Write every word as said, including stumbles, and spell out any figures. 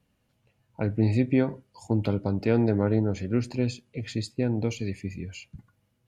Al principio, junto al Panteón de Marinos Ilustres existían dos edificios.